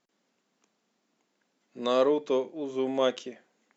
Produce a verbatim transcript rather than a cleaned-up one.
наруто узумаки